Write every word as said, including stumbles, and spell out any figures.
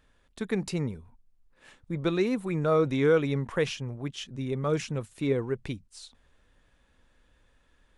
To continue, we believe we know the early impression which the emotion of fear repeats.